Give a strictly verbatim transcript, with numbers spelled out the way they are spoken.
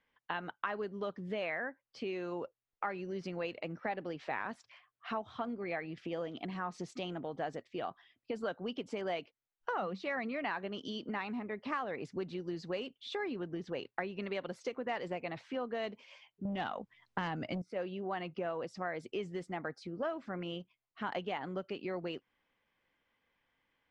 Um, I would look there to, are you losing weight incredibly fast? How hungry are you feeling, and how sustainable does it feel? Because look, we could say like, oh, Sharon, you're now going to eat nine hundred calories. Would you lose weight? Sure, you would lose weight. Are you going to be able to stick with that? Is that going to feel good? No. Um, and so you want to go as far as, is this number too low for me? How, again, look at your weight